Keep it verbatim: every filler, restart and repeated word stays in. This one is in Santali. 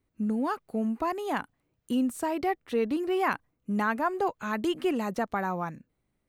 ᱱᱚᱶᱟ ᱠᱳᱢᱯᱟᱱᱤᱭᱟᱜ ᱤᱱᱥᱟᱭᱰᱟᱨ ᱴᱨᱮᱰᱤᱝ ᱨᱮᱭᱟᱜ ᱱᱟᱜᱟᱢ ᱫᱚ ᱟᱹᱰᱤᱜᱮ ᱞᱟᱡᱟᱯᱟᱲᱟᱣᱟᱱ ᱾